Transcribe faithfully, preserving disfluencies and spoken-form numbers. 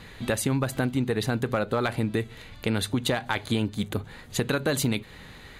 Invitación bastante interesante para toda la gente que nos escucha aquí en Quito. Se trata del cine